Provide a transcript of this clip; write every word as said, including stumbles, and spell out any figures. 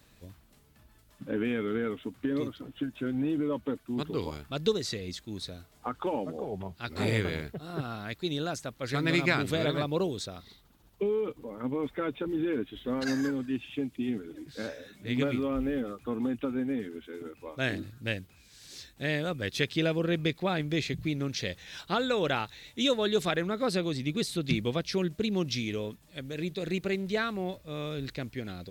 È vero, è vero, sono pieno, c'è, c'è neve dappertutto. Ma dove? Ma dove sei, scusa? A Como. A Como. A Como. Ah, e quindi là sta facendo una bufera clamorosa. Uh, una scaccia miseria, ci saranno almeno dieci centimetri. Eh, in mezzo alla neve, una tormenta di neve. Bene, bene. Eh, vabbè, c'è chi la vorrebbe qua, invece qui non c'è. Allora, io voglio fare una cosa così, di questo tipo, faccio il primo giro, eh, riprendiamo uh, il campionato.